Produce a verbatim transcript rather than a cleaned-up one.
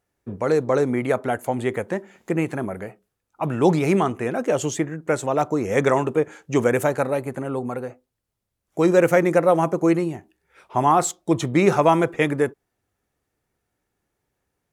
بڑے بڑے media plate forms یہ کہتے ہیں کہ نہیں اتنے مر گئے. اب لوگ یہی مانتے ہیں نا کہ ایسوسیٹڈ پریس والا کوئی ہے گراؤنڈ پہ جو ویریفائی کر رہا ہے کہ اتنے لوگ مر گئے. کوئی ویریفائی نہیں کر رہا, وہاں پہ کوئی نہیں ہے. حماس کچھ بھی ہوا میں پھینک دیتے